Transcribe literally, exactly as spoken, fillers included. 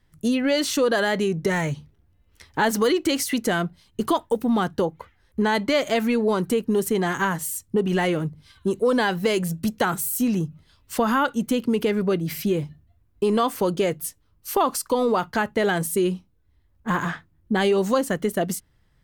e raise shoulder that day die. As body take sweet am, e come open my talk. Na there everyone take know say na ass, no be lion. E own a vex, beat am silly for how e take make everybody fear. E not forget, fox come waka tell am say, ah ah, na your voice I take sabi.